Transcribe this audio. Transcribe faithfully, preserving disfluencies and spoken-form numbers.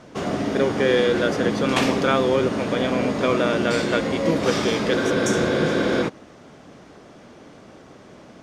Creo que la selección nos ha mostrado, hoy los compañeros han mostrado la, la, la actitud pues, que, que la selección